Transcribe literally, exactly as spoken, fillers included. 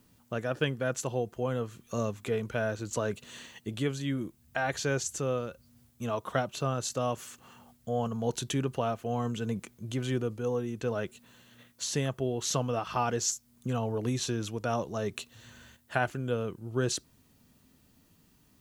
Like, I think that's the whole point of, of Game Pass. It's like it gives you access to, you know, a crap ton of stuff on a multitude of platforms, and it gives you the ability to like sample some of the hottest, you know, releases without like having to risk